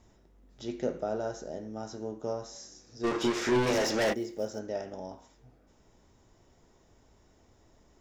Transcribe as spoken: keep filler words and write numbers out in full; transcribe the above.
Jacob Ballas and Masagos Zulkifli has Met This Person that I know of